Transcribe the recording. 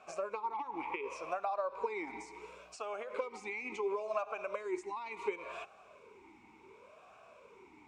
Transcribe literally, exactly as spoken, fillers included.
They're not our ways, and they're not our plans. So here comes the angel rolling up into Mary's life, and